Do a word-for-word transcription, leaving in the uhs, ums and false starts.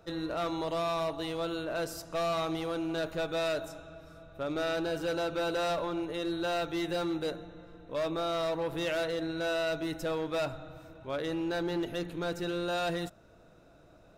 الأمراض والأسقام والنكبات، فما نزل بلاء إلا بذنب، وما رفع إلا بتوبة. وإن من حكمة الله